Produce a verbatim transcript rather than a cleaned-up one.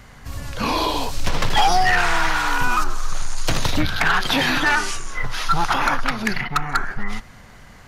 Oh! She got you!